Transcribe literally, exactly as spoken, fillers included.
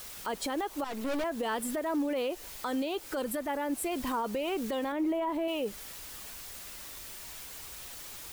अचानक वाढलेल्या व्याजदरामुळे अनेक कर्जदारांचे धाबे दणाणले आहे.